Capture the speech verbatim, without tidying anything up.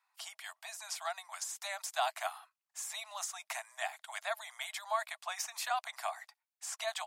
Keep your business running with Stamps dot com. Seamlessly connect with every major marketplace and shopping cart. Schedule